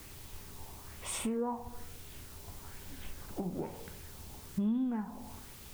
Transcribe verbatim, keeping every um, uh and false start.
四啊，五，五啊。